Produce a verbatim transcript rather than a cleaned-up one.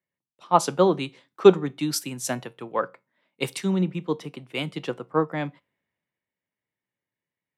possibility could reduce the incentive to work. If too many people take advantage of the program,